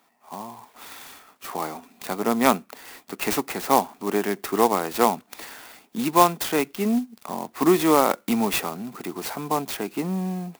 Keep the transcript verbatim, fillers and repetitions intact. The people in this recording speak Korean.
아, 좋아요. 자, 그러면 또 계속해서 노래를 들어봐야죠. 이 번 트랙인 어, 부르주아 이모션, 그리고 삼 번 트랙인